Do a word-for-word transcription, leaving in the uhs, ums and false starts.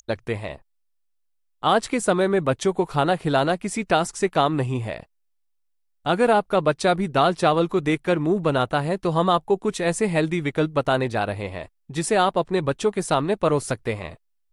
लगते हैं। आज के समय में बच्चों को खाना खिलाना किसी टास्क से काम नहीं है। अगर आपका बच्चा भी दाल चावल को देखकर मुंह बनाता है तो हम आपको कुछ ऐसे हेल्दी विकल्प बताने जा रहे हैं जिसे आप अपने बच्चों के सामने परोस सकते हैं।